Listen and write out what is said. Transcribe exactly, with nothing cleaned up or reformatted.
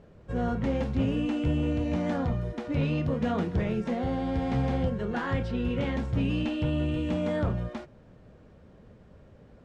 The big deal, people going crazy, the lie, cheat, and steal.